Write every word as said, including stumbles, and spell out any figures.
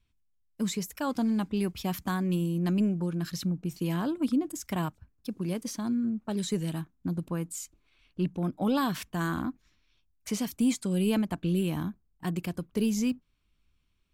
Ουσιαστικά όταν ένα πλοίο πια φτάνει να μην μπορεί να χρησιμοποιηθεί άλλο, γίνεται scrap και πουλιέται σαν παλιοσίδερα, να το πω έτσι. Λοιπόν, όλα αυτά, ξέρεις, αυτή η ιστορία με τα πλοία αντικατοπτρίζει